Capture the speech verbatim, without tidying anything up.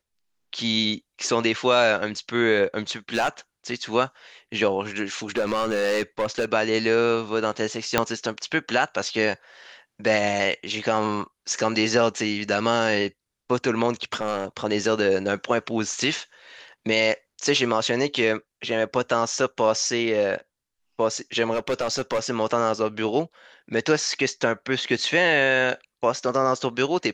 qui, qui sont des fois un petit peu, un petit peu plates, tu sais, tu vois. Genre, il faut que je demande, hey, passe le balai là, va dans telle section, tu sais, c'est un petit peu plate parce que, ben, j'ai comme, c'est comme des ordres, tu sais, évidemment, et pas tout le monde qui prend, prend des ordres de- d'un point positif, mais, tu sais, j'ai mentionné que j'aimais pas tant ça passer, euh, passer, j'aimerais pas tant ça passer mon temps dans un bureau, mais toi, est-ce que c'est un peu ce que tu fais, euh, passer ton temps dans ton bureau, t'es